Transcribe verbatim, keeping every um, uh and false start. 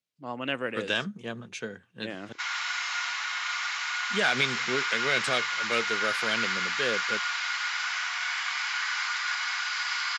Well, whenever it For is. For them? Yeah, I'm not sure. It, yeah. Yeah, I mean, we're, we're going to talk about the referendum in a bit, but